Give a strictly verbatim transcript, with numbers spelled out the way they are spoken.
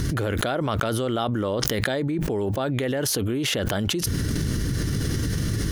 घरकार म्हाका जो लाबलो तेकाय बी पळोवपाक गेल्यार सगळीं शेतांचीच